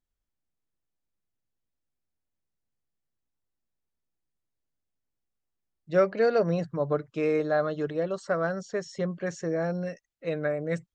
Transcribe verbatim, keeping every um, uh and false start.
Yo creo lo mismo, porque la mayoría de los avances siempre se dan en, en,